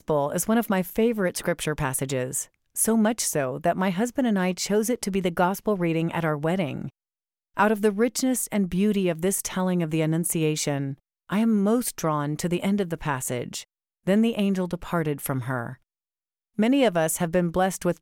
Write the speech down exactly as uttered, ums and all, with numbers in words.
Gospel is one of my favorite scripture passages, so much so that my husband and I chose it to be the gospel reading at our wedding. Out of the richness and beauty of this telling of the Annunciation, I am most drawn to the end of the passage. Then the angel departed from her. Many of us have been blessed with